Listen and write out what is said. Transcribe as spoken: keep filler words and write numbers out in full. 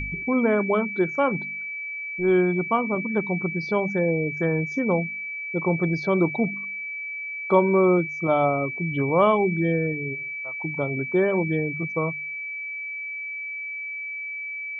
poules est moins stressante. Je, je pense dans toutes les compétitions, c'est, c'est ainsi, non? Les compétitions de coupe, comme euh, la Coupe du Roi ou bien la Coupe d'Angleterre ou bien tout ça.